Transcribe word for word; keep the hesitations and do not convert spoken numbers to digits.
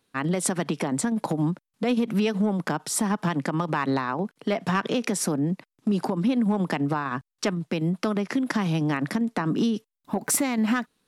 และสวัสดิการสังคมได้เฮ็ดเวียกร่วมกับสหพันธ์กรรมบาลลาวและภาคเอกชนมีความเห็นร่วมกันว่าจำเป็นต้องได้ขึ้นค่าแรงงานขั้นต่ำอีก หกแสน หัก